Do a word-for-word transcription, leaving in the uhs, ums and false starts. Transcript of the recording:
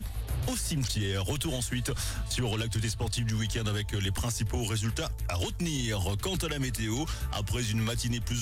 au cimetière. Retour ensuite sur l'actualité sportive du week-end avec les principaux résultats à retenir. Quant à la météo, après une matinée plus